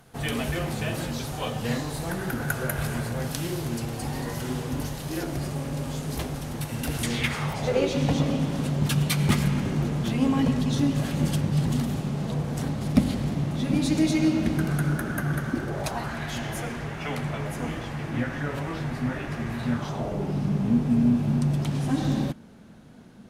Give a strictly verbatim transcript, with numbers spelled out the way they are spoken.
Ты на первом сеансе бесплатно. Я ему звонил, да, я звонил, Живи, живи, живи. Живи, маленький, живи. Живи, живи, живи. Чего он там? Я хочу посмотреть, что...